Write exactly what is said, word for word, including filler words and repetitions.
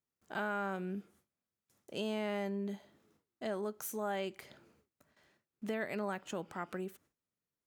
Um, and it looks like their intellectual property